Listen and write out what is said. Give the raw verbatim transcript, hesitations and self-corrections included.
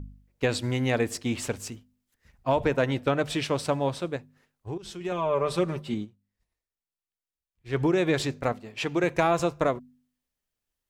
ke změně lidských srdcí. A opět ani to nepřišlo samo o sobě. Hus udělal rozhodnutí, že bude věřit pravdě, že bude kázat pravdu.